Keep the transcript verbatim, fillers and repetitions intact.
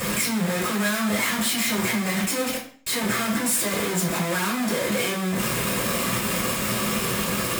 to work around. It helps you feel connected to a purpose that is grounded in